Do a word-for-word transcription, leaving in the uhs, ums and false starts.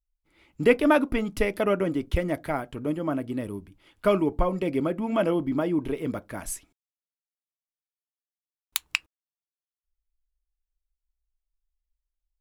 Ndeke mag piny te kadwa donjo e Kenya ka to donjo mana gi Nairobi, ka oluwo paw ndege maduong' ma Nairobi mayudre e Embakasi.